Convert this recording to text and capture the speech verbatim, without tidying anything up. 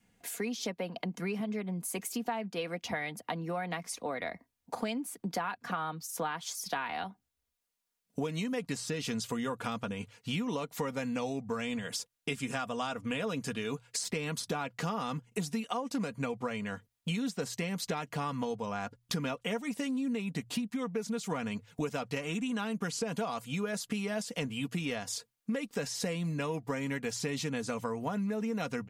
free shipping, and three sixty-five day returns on your next order. Quince.com slash style. When you make decisions for your company, you look for the no-brainers. If you have a lot of mailing to do, Stamps dot com is the ultimate no-brainer. Use the Stamps dot com mobile app to mail everything you need to keep your business running with up to eighty-nine percent off U S P S and U P S. Make the same no-brainer decision as over one million other